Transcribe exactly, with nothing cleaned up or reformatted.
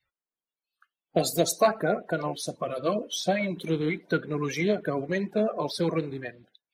Es destaca que en el separador s'ha introduït tecnologia que augmenta el seu rendiment.